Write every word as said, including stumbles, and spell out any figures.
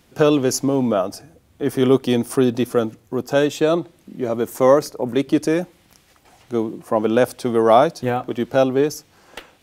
pelvis movement. If you look in three different rotation, you have a first obliquity, go from the left to the right yeah. with your pelvis.